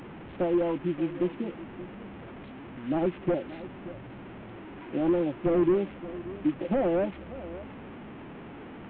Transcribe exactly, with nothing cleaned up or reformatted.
Hey, yo, piece of biscuit. Nice catch. And I'm going to throw this because